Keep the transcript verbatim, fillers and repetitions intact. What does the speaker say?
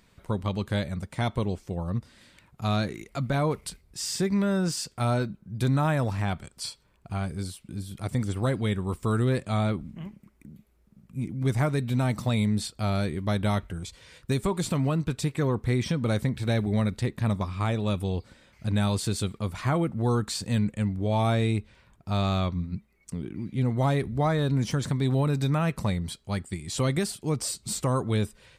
ProPublica and the Capital Forum, uh, about Sigma's uh, denial habits. Uh, is, is I think is the right way to refer to it. Uh, mm-hmm. With how they deny claims uh, by doctors. They focused on one particular patient, but I think today we want to take kind of a high-level analysis of, of how it works and, and why, um, you know, why why an insurance company will want to deny claims like these. So I guess let's start with